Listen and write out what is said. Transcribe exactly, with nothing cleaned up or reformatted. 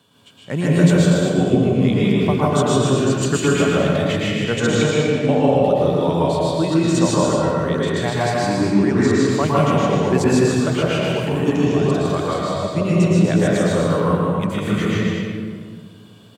Any investors will be made upon subscription documentation that are subject to all applicable laws. Please consult our rates, taxes, legal, real estate, financial, business, professional, or individualized advice. Opinions and guests are our own information.